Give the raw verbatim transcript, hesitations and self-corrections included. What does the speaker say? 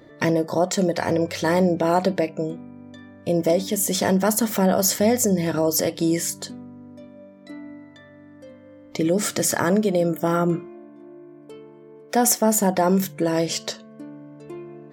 eine Grotte mit einem kleinen Badebecken, in welches sich ein Wasserfall aus Felsen heraus ergießt. Die Luft ist angenehm warm. Das Wasser dampft leicht.